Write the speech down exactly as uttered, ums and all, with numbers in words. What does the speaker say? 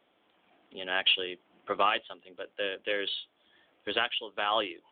you know, actually provide something, but the, there's there's actual value